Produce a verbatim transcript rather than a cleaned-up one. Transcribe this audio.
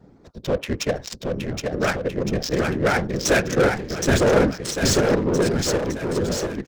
to touch your chest, to touch your chest, right, your chest, right, right, et cetera, et cetera, et cetera.